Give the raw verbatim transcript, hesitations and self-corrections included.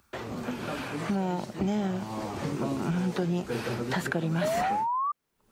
もうね、本当に助かります。